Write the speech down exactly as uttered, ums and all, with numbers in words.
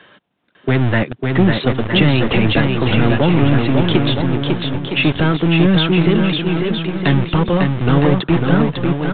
When that when goose of a Jane came back from her wanderings in the kitchen, she found the nurseries empty, and Bubba nowhere to be found.